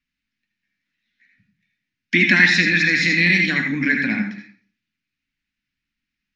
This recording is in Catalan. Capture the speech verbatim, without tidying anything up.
Pita escenes de gènere i algun retrat.